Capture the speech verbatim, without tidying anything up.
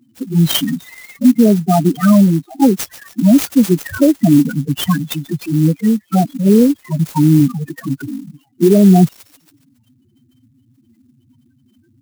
Mission. Detailed by the Allen quotes, Musk is a co-founder of the ChatGPT maker, but lawyers had a falling out with the company. Elon Musk